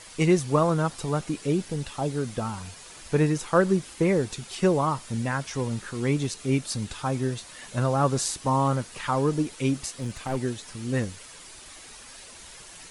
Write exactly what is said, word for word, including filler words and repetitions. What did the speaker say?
It is well enough to let the ape and tiger die, but it is hardly fair to kill off the natural and courageous apes and tigers and allow the spawn of cowardly apes and tigers to live.